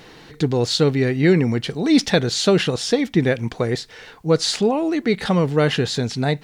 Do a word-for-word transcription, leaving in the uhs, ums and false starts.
Soviet Union, which at least had a social safety net in place, what's slowly become of Russia since nineteen